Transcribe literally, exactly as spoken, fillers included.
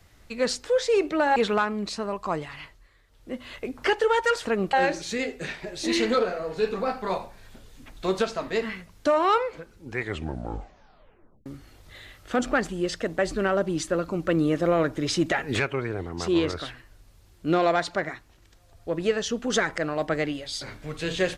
És possible que és l'ansa del coll, ara. Que ha trobat els trencats? Sí, sí, senyora, els he trobat, però tots estan bé. Tom? Digues, mamà. Fa uns quants dies que et vaig donar l'avís de la companyia de l'electricitat. Ja t'ho diré, mamà. Sí, és clar. No la vas pagar. Ho havia de suposar que no la pagaries. Potser això és